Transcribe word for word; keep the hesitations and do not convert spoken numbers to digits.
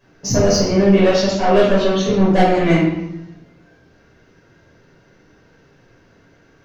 S'assignen en diverses taules de joc simultàniament.